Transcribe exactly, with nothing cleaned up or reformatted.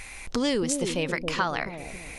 Blue is the favorite color.